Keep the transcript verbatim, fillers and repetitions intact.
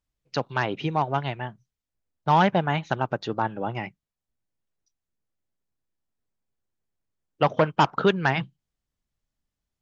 จบใหม่พี่มองว่าไงมั่งน้อยไปไหมสำหรับปัจจุบันหรือว่าไงเราควรปรับขึ้นไหม